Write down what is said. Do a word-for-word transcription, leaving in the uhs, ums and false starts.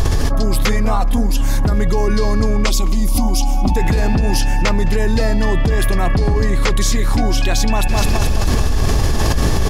Τους δυνατούς να μην κολώνουν, να σε βυθούς, ούτε γκρεμούς, να μην τρελαίνονται στον απόϊχο της ήχους. Κι ας είμαστε μας μας